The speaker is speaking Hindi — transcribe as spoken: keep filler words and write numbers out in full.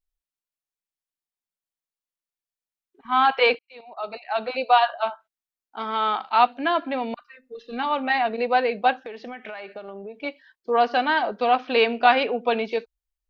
हाँ देखती हूँ, अगली अगली बार अ, हाँ आप ना अपनी मम्मा से भी पूछ लेना, और मैं अगली बार एक बार फिर से मैं ट्राई करूंगी कि थोड़ा सा ना, थोड़ा फ्लेम का ही ऊपर नीचे